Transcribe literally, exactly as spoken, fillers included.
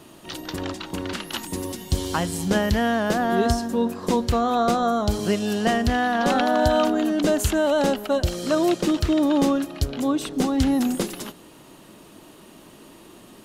عزمنا يسبق خطى ظلنا والمسافة لو تطول مش مهم.